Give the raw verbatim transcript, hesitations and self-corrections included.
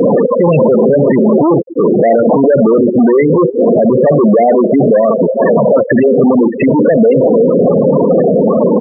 Tem um importante curso para cuidadores leigos, habituários e idosos, para crianças do município também.